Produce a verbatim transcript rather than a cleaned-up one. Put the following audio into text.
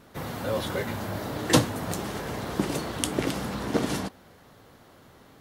That was quick.